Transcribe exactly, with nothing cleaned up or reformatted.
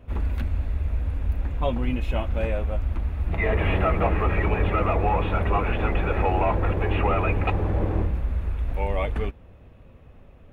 Hull Marina Shark Bay, over. Yeah, just stand off for a few minutes, let that water settle. I'll just empty the full lock, a bit swirling. Alright, we'll